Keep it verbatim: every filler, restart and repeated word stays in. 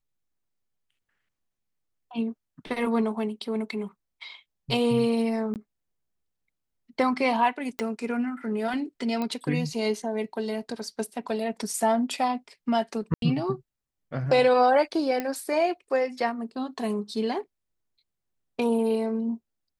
Eh, pero bueno, Juani, qué bueno que no. Eh, tengo que dejar porque tengo que ir a una reunión. Tenía mucha Sí. curiosidad de saber cuál era tu respuesta, cuál era tu soundtrack matutino, Ajá. pero ahora que ya lo sé, pues ya me quedo tranquila. Em,